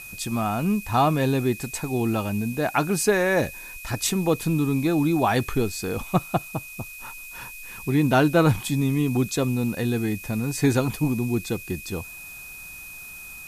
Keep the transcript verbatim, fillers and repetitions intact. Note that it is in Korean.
지만 다음 엘리베이터 타고 올라갔는데 아 글쎄 닫힌 버튼 누른 게 우리 와이프였어요. 우리 날다람쥐님이 못 잡는 엘리베이터는 세상 누구도 못 잡겠죠.